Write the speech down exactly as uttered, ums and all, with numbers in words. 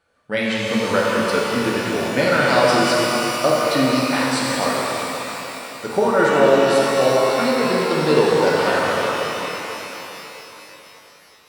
ranging from the records of individual manor houses up to the axe party. The coroner's roles fall kind of in the middle of that hierarchy.